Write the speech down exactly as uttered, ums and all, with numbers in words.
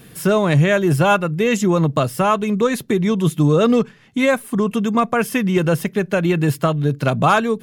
A ação é realizada desde o ano passado em dois períodos do ano e é fruto de uma parceria da Secretaria de Estado de Trabalho